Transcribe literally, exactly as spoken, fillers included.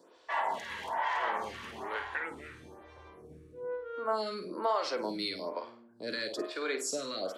Ma, možemo mi ovo, reče Ćurica lažno